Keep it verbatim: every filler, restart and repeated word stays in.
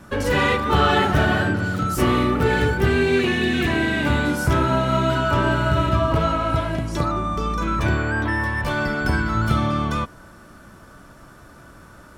Take my hand, sing with me, stars.